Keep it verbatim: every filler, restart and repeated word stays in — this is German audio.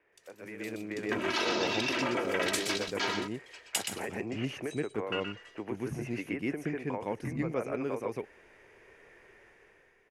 Also während, während des Homeschools oder während der Pandemie hast du halt nichts mitbekommen. Du wusstest nicht, wie geht's dem Kind, braucht es irgendwas anderes außer